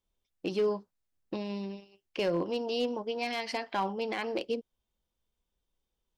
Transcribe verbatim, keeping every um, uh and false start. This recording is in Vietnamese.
Ví dụ ừm, kiểu mình đi một cái nhà hàng sang trọng mình ăn mấy cái